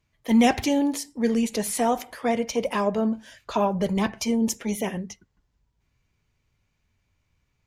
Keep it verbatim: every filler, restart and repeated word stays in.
The Neptunes released a self-credited album called The Neptunes Present.